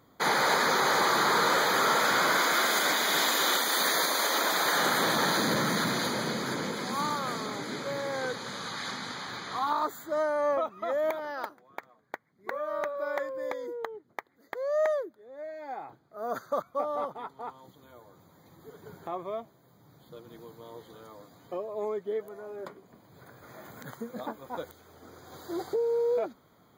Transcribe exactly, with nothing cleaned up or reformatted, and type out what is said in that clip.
Awesome! Yeah! Wow. Yeah, baby! Woo! Yeah! Oh. seventy-one miles an hour. How far? seventy-one miles an hour. Oh, only gave another.